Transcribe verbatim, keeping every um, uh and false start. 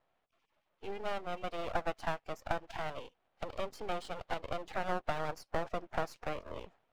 Unanimity of attack is uncanny. An intonation and internal balance both impress greatly.